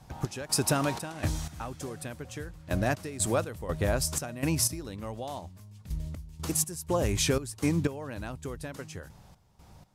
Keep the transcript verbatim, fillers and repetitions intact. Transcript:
projects atomic time, outdoor temperature, and that day's weather forecasts on any ceiling or wall. Its display shows indoor and outdoor temperature,